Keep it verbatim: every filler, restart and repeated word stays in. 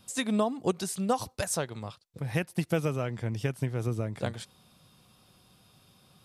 sie genommen und es noch besser gemacht. Hätte es nicht besser sagen können. Ich hätte es nicht besser sagen können. Dankeschön.